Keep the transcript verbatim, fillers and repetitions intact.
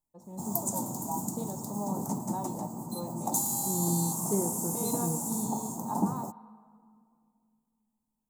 vacaciones es solo, sí, no es como Navidad todo el mes. Mm, sí, eso sí. Pero aquí, ajá,